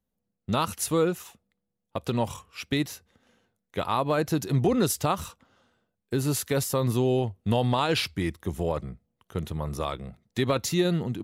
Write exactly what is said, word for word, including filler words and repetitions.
nach zwölf, habt ihr noch spät gearbeitet. Im Bundestag ist es gestern so normal spät geworden, könnte man sagen. Debattieren und